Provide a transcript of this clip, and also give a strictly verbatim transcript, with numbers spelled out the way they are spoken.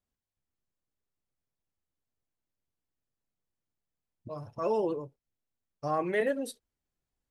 हाँ हाँ, वो- हाँ, मैंने तो